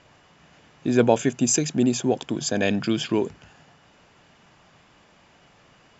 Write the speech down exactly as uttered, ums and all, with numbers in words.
It's about fifty six minutes' Walk to Saint Andrew's Road